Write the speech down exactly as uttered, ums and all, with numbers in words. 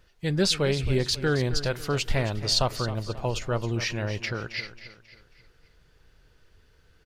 In this way, he experienced at first hand the suffering of the post-revolutionary church.